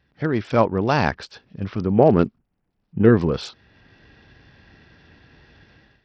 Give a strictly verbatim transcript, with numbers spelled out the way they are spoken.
Harry felt relaxed and, for the moment, nerveless.